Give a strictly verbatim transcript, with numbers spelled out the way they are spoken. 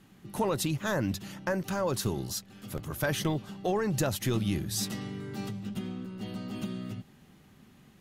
quality hand and power tools for professional or industrial use.